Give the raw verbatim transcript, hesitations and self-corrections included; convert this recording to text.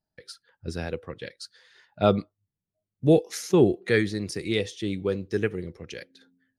as a head of projects. Um, what thought goes into E S G when delivering a project?